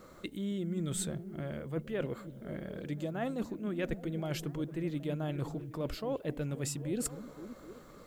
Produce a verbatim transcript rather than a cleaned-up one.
И минусы. Во-первых, региональных, ну, я так понимаю, что будет три региональных клаб-шоу. Это Новосибирск,